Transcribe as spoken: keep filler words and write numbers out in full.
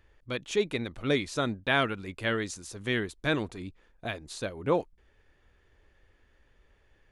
but cheeking the police undoubtedly carries the severest penalty, and so it ought.